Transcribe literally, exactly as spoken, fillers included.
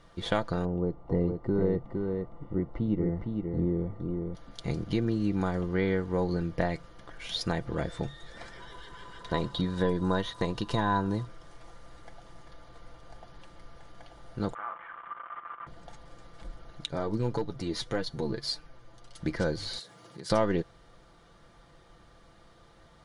shotgun with a good, good repeater, repeater, yeah, yeah. And give me my rare rolling back sniper rifle. Thank you very much. Thank you kindly. No. Uh, we're gonna go with the express bullets because it's already